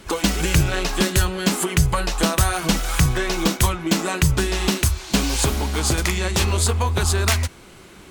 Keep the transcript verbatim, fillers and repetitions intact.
Estoy dile que ya me fui pa'l carajo. Tengo que olvidarte. Yo no sé por qué sería, yo no sé por qué será.